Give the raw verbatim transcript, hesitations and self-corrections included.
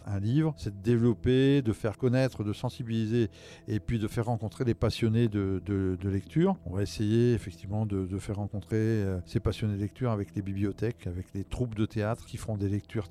Un livre, c'est de développer, de faire connaître, de sensibiliser et puis de faire rencontrer des passionnés de, de, de lecture. On va essayer effectivement de, de faire rencontrer euh, ces passionnés de lecture avec les bibliothèques, avec les troupes de théâtre qui feront des lectures